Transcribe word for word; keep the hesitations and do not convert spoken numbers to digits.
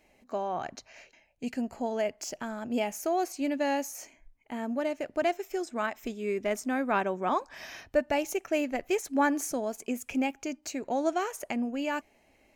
God. You can call it, um, yeah, source, universe, um, whatever, whatever feels right for you. There's no right or wrong, but basically that this one source is connected to all of us, and we are